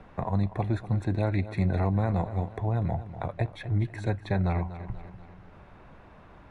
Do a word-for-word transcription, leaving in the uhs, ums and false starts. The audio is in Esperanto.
Oni povus konsideri ĝin romano aŭ poemo, aŭ eĉ miksa ĝenro.